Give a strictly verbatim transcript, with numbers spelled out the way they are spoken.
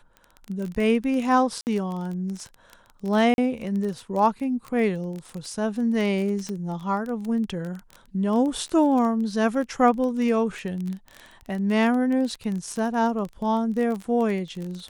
The baby halcyons lay in this rocking cradle for seven days in the heart of winter. No storms ever trouble the ocean, and mariners can set out upon their voyages